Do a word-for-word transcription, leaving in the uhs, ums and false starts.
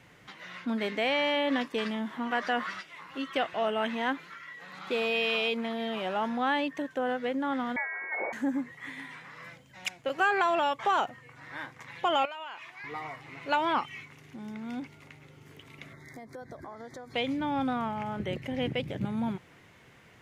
muốn để để nó chơi nữa không có tao ít chỗ rồi nhá chơi nữa giờ lo mới tôi tôi bên nó nó tụi có lâu rồi bỏ bỏ lâu lâu à lâu lâu à tôi tụi nó cho bên nó nó để cái bên chợ nó mầm